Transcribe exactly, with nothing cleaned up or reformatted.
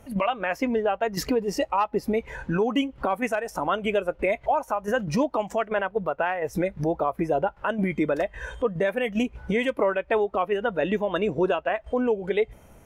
बड़ा मैसिव मिल जाता है, जिसकी वजह से आप इसमें लोडिंग काफी सारे सामान की कर सकते हैं और साथ ही साथ जो कंफर्ट मैंने आपको बताया है इसमें वो काफी ज्यादा अनबीटेबल है। तो डेफिनेटली ये जो प्रोडक्ट है वो काफी ज्यादा वैल्यू फॉर मनी हो जाता है उन लोगों के लिए